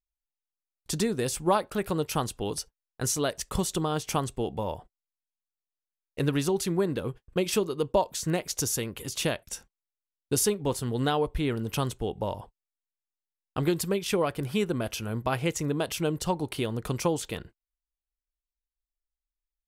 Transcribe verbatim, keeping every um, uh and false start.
To do this, right-click on the transport and select Customize Transport Bar. In the resulting window, make sure that the box next to Sync is checked. The Sync button will now appear in the transport bar. I'm going to make sure I can hear the metronome by hitting the metronome toggle key on the control skin.